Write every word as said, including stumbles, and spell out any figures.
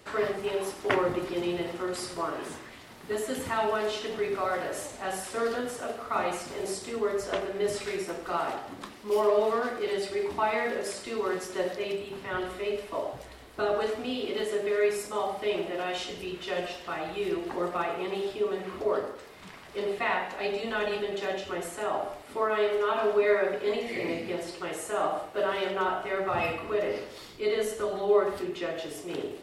Corinthians four, beginning at verse one. This is how one should regard us, as servants of Christ and stewards of the mysteries of God. Moreover, it is required of stewards that they be found faithful. But with me it is a very small thing that I should be judged by you or by any human court. In fact, I do not even judge myself, for I am not aware of anything against myself, but I am not thereby acquitted. It is the Lord who judges me.